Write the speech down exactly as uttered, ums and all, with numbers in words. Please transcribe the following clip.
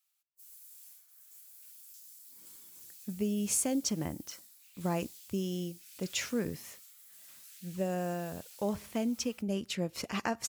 the sentiment, right? The the truth, the authentic nature of, of